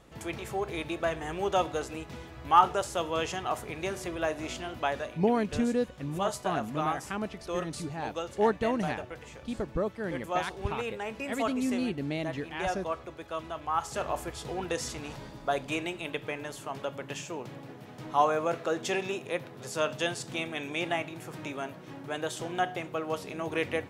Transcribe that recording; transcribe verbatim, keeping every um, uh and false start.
twenty-four A D by Mahmud of Ghazni marked the subversion of Indian civilization by the more intuitive and more fun, no matter how much experience Turks, you have Mughals, or don't have. Keep a broker in it your back pocket. Everything you need to manage your India assets. India got to become the master of its own destiny by gaining independence from the British rule. However, culturally, its resurgence came in May nineteen fifty-one when the Somnath temple was inaugurated